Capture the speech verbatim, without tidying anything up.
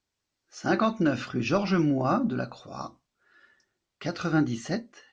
cinquante-neuf rue Georges Moy de la Croix, quatre-vingt-dix-sept